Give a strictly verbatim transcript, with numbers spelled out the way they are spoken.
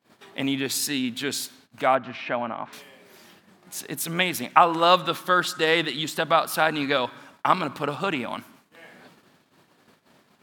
and you just see just God just showing off. It's, it's amazing. I love the first day that you step outside and you go, I'm going to put a hoodie on.